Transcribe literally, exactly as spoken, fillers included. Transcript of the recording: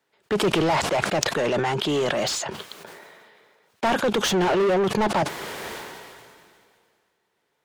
Pitikin lähteä kätköilemään kiireessä. Tarkoituksena oli ollut napata